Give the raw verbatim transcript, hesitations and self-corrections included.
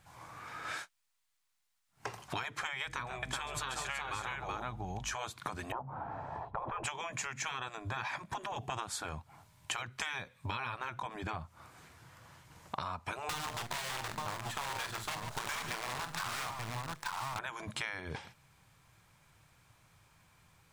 와이프에게 당첨 사실을 말을 말하고 주었거든요. 용돈 조금 줄 줄 알았는데 한 푼도 못 받았어요. 절대 말 안 할 겁니다. 아, 백만 원 당첨 내셔서 고작 백만 원 다요. 백만 원 다 아내분께